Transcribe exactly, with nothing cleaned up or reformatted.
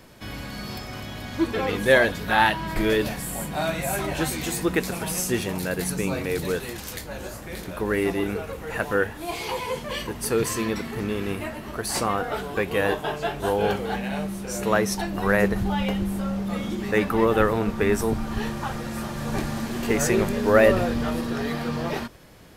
I mean, they're that good. Just just look at the precision that it's being made with. The grating pepper, the toasting of the panini, croissant, baguette, roll, sliced bread. They grow their own basil, casing of bread.